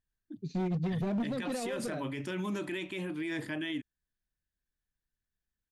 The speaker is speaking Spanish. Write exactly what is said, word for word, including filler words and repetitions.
Sí, sí, ya es capciosa porque todo el mundo cree que es el Río de Janeiro.